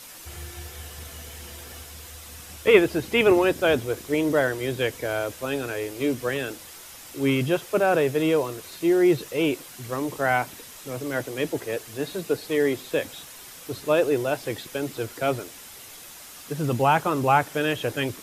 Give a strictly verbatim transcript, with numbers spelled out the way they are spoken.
Hey, this is Stephen Whitesides with Greenbrier Music, uh, playing on a new brand. We just put out a video on the Series eight Drumcraft North American Maple Kit. This is the Series six, the slightly less expensive cousin. This is a black on black finish. I think